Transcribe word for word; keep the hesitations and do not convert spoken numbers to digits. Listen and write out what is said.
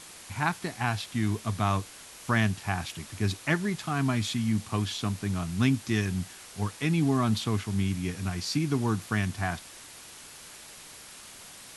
I have to ask you about Frantastic, because every time I see you post something on LinkedIn or anywhere on social media and I see the word Frantastic,